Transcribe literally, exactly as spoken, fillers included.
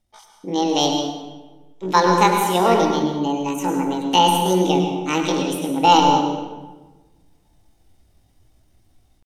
nelle valutazioni, nel, nel, insomma, nel testing anche di questi modelli.